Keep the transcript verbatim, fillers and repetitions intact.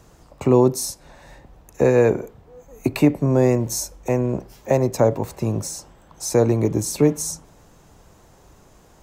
clothes, uh, equipment, and any type of things selling at the streets.